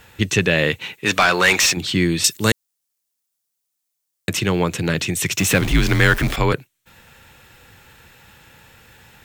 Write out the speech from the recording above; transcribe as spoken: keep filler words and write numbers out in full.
today is by Langston Hughes. nineteen oh one to nineteen sixty-seven. He was an American poet.